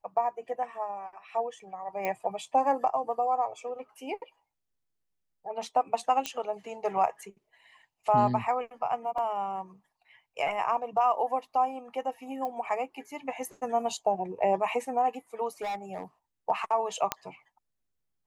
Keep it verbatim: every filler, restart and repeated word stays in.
بعد كده هحوش للعربية. فبشتغل بقى وبدور على شغل كتير. انا شت- بشتغل شغلانتين دلوقتي، امم. فبحاول بقى ان انا يعني اعمل بقى اوفر تايم كده فيهم وحاجات كتير، بحيث ان انا اشتغل، آه، بحيث ان انا اجيب فلوس يعني واحوش اكتر.